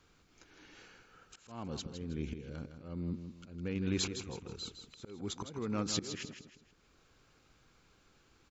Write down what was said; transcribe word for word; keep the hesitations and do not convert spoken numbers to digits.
farmers mainly here, um, and mainly slaveholders. So it was quite a renunciation.